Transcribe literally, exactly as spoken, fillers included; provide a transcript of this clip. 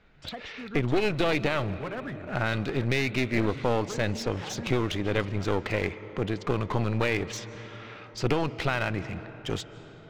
it will die down, and it may give you a false sense of security that everything's okay, but it's going to come in waves. So don't plan anything, just